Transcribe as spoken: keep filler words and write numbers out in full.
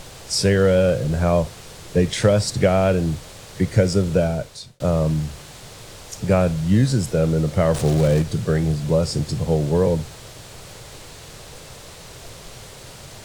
Sarah and how they trust God, and because of that, um, God uses them in a powerful way to bring his blessing to the whole world.